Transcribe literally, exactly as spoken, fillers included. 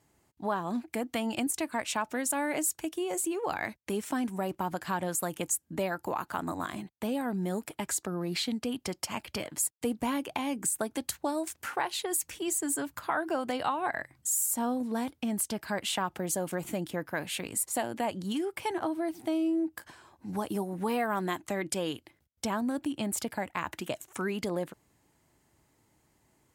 Well, good thing Instacart shoppers are as picky as you are. They find ripe avocados like it's their guac on the line. They are milk expiration date detectives. They bag eggs like the twelve precious pieces of cargo they are. So let Instacart shoppers overthink your groceries so that you can overthink what you'll wear on that third date. Download the Instacart app to get free delivery.